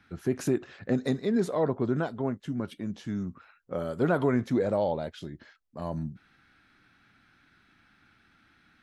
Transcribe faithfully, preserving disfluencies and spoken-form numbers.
to fix it. And and in this article, they're not going too much into, uh, they're not going into at all, actually, um,